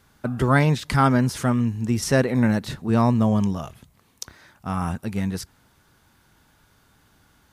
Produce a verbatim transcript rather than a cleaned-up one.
deranged comments from the said internet we all know and love. Uh, again, just